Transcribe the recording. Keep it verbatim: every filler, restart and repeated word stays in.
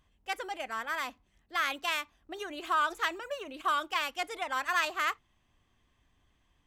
แกจะมาเดือดร้อนอะไรหลานแกมันอยู่ในท้องฉันมันไม่อยู่ในท้องแกแกจะเดือดร้อนอะไรคะ